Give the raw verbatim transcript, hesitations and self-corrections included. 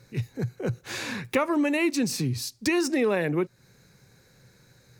Government agencies, Disneyland.